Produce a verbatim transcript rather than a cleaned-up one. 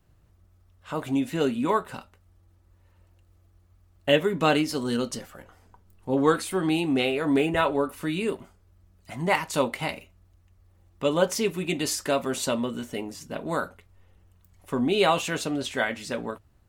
How can you fill your cup? Everybody's a little different. What works for me may or may not work for you, and that's okay. But let's see if we can discover some of the things that work. For me, I'll share some of the strategies that work.